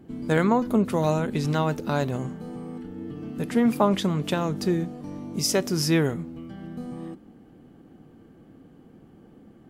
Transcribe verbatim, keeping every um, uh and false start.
The remote controller is now at idle. The trim function on channel two is set to zero.